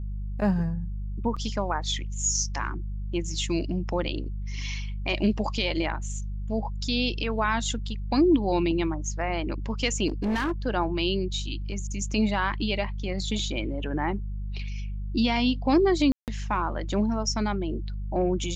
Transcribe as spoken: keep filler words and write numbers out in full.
Aham. Por que que eu acho isso, tá? Existe um um porém, eh, um porquê aliás, porque eu acho que quando o homem é mais velho porque assim, naturalmente existem já hierarquias de gênero, né. E aí quando a gente fala de um relacionamento onde